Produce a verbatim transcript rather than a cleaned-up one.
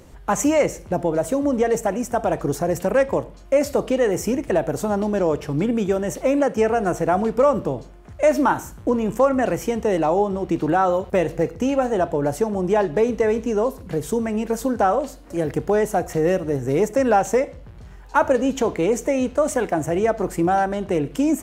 Así es, la población mundial está lista para cruzar este récord. Esto quiere decir que la persona número ocho mil millones en la Tierra nacerá muy pronto. Es más, un informe reciente de la ONU titulado Perspectivas de la Población Mundial veinte veintidós, resumen y resultados, y al que puedes acceder desde este enlace, ha predicho que este hito se alcanzaría aproximadamente el quince